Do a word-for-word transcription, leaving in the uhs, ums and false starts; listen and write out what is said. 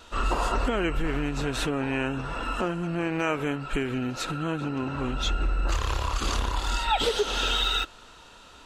Ale piwnicy są nie, ale na wiem piwnicę, na tym być.